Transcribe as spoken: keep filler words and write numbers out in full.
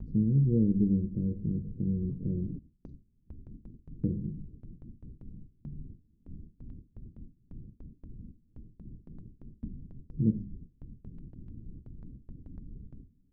Sono diventa automaticamente no.